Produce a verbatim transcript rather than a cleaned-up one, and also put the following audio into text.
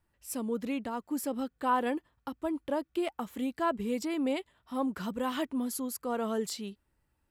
समुद्री डाकूसभक कारण अपन ट्रककेँ अफ्रीका भेजयमे हम घबराहट महसूस कऽ रहल छी।